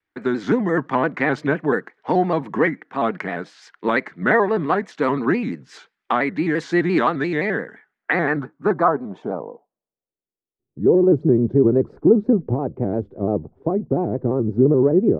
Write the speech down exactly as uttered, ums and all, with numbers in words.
The Zoomer Podcast Network, home of great podcasts like Marilyn Lightstone Reads, Idea City on the Air, and The Garden Show. You're listening to an exclusive podcast of Fight Back on Zoomer Radio.